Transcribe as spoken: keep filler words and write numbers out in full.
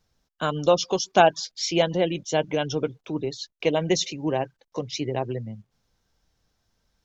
A ambdós costats s'hi han realitzat grans obertures que l'han desfigurat considerablement.